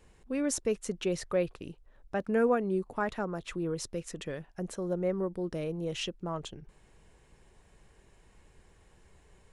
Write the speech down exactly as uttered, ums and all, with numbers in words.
We respected Jess greatly, but no one knew quite how much we respected her until the memorable day near Ship Mountain.